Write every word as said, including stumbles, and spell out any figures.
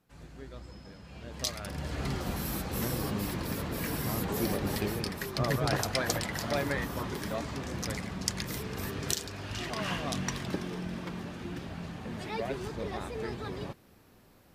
Oui, grâce à vous. Alright, I might make, I might make it probably off something. Oh.